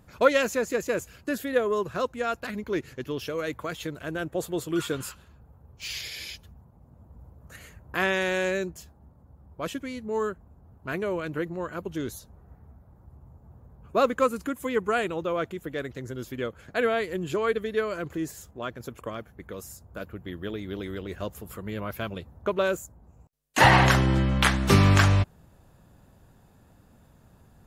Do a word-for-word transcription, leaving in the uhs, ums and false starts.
Oh yes, yes, yes, yes. This video will help you out technically. It will show a question and then possible solutions. Shh. And why should we eat more mango and drink more apple juice? Well, because it's good for your brain, although I keep forgetting things in this video. Anyway, enjoy the video and please like and subscribe, because that would be really, really, really helpful for me and my family. God bless.